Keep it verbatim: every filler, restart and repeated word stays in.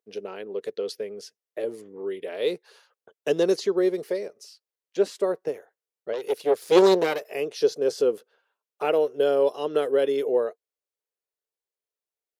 Janine look at those things every day. And then it's your raving fans. Just start there, right? If you're feeling that anxiousness of, I don't know, I'm not ready, or